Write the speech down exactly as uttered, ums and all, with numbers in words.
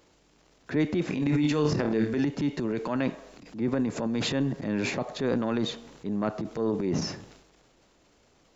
Creative individuals have the ability to reconnect given information and restructure knowledge in multiple ways.